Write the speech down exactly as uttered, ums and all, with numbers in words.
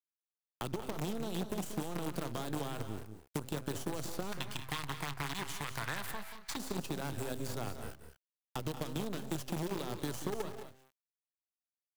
A dopamina impulsiona o trabalho árduo, porque a pessoa sabe que quando concluir sua tarefa, se sentirá realizada. A dopamina estimula a pessoa